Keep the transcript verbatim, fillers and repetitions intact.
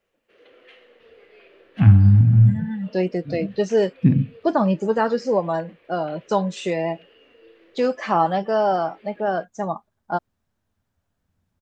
嗯嗯，对对对，就是嗯不懂你知不知道，就是我们呃中学就考那个那个叫什么